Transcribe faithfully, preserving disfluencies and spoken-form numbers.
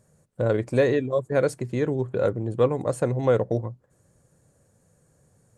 فبتلاقي اللي هو فيها ناس كتير، وبتبقى بالنسبة لهم أسهل إن هم يروحوها.